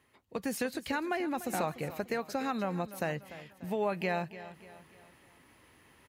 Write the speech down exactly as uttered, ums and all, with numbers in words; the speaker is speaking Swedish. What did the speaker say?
Och till slut så kan man ju en massa saker. För att det också handlar om att så här, våga